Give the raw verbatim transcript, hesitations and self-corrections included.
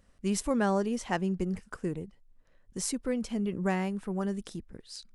These formalities having been concluded, the superintendent rang for one of the keepers.